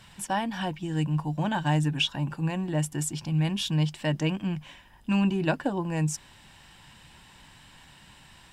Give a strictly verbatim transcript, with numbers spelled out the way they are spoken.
zweieinhalbjährigen Corona-Reisebeschränkungen lässt es sich den Menschen nicht verdenken, nun die Lockerungen